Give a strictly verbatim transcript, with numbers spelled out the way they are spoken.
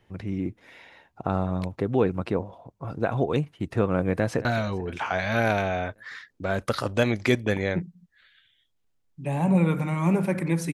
thì ờ, cái buổi mà kiểu dạ hội ấy, thì thường là người ta sẽ آه والحياة بقت تقدمت جدا يعني. ده انا ده انا وانا فاكر نفسي